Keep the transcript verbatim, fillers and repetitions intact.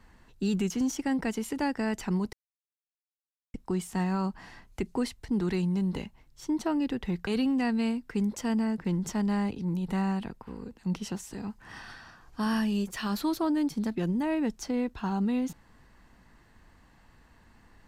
이 늦은 시간까지 쓰다가 잠 못 듣고 있어요. 듣고 싶은 노래 있는데 신청해도 될까요? 에릭남의 괜찮아 괜찮아입니다. 라고 남기셨어요. 아, 이 자소서는 진짜 몇 날 며칠 밤을